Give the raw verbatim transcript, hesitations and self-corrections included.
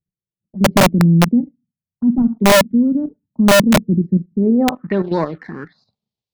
Recentemente ha fatto un tour con il gruppo di sostegno The Workers.